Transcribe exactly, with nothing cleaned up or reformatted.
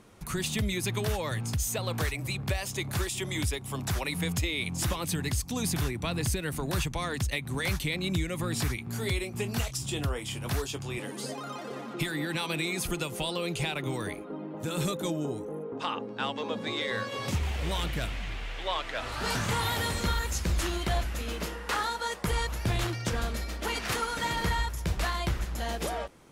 Christian Music Awards, celebrating the best in Christian music from twenty fifteen. Sponsored exclusively by the Center for Worship Arts at Grand Canyon University, creating the next generation of worship leaders. Here are your nominees for the following category. The Hook Award, Pop Album of the Year, Blanca. Blanca. We're gonna march to the beat of a different drum. We do that left, right, left.